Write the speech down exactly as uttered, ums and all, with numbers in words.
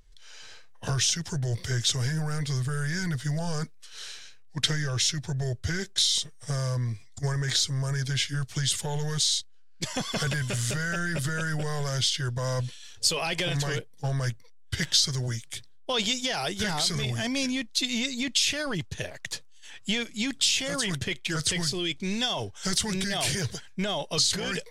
our Super Bowl picks. So hang around to the very end if you want. We'll tell you our Super Bowl picks. Um, want to make some money this year, please follow us. I did very, very well last year, Bob. So I got into my, it. On my picks of the week. Well, yeah, yeah. I mean, I mean, you, you you cherry picked. You you cherry picked your picks what, of the week. No, that's what no, no. A Smart. good